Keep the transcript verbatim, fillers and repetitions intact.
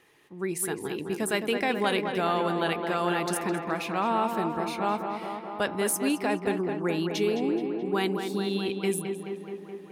recently, recently because I think I've let it go and let it go and I just kind of brush it off and brush it off. But this week I've been raging when he is